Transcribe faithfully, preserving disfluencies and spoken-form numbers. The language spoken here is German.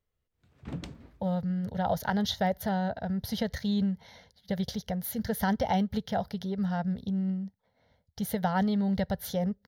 um, oder aus anderen Schweizer ähm, Psychiatrien, die da wirklich ganz interessante Einblicke auch gegeben haben in diese Wahrnehmung der Patienten